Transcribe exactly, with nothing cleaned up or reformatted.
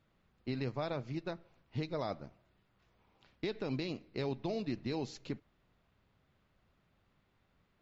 e levar a vida regalada. E também é o dom de Deus que